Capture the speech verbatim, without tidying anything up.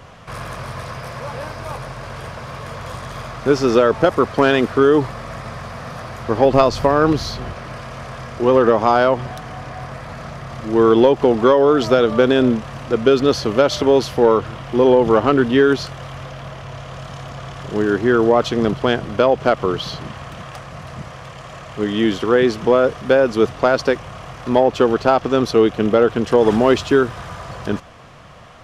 This is our pepper planting crew for Holt House Farms, Willard, Ohio. We're local growers that have been in the business of vegetables for a little over a hundred years. We're here watching them plant bell peppers. We used raised beds with plastic mulch over top of them so we can better control the moisture.